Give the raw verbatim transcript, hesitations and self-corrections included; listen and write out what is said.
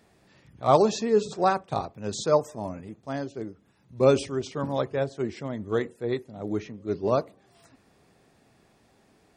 All you see is his laptop and his cell phone, and he plans to buzz through a sermon like that, so he's showing great faith, and I wish him good luck.